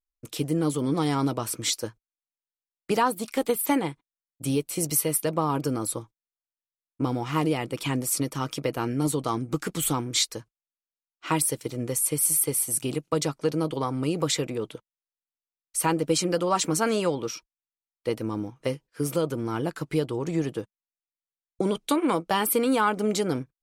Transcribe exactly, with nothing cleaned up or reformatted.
Kedi Nazo'nun ayağına basmıştı. "Biraz dikkat etsene," diye tiz bir sesle bağırdı Nazo. Mamo her yerde kendisini takip eden Nazo'dan bıkıp usanmıştı. Her seferinde sessiz sessiz gelip bacaklarına dolanmayı başarıyordu. "Sen de peşimde dolaşmasan iyi olur," dedi Mamo ve hızlı adımlarla kapıya doğru yürüdü. "Unuttun mu? Ben senin yardımcınım.